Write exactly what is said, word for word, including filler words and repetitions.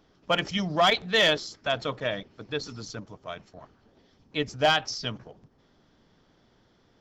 But if you write this, that's okay. But this is the simplified form. It's that simple.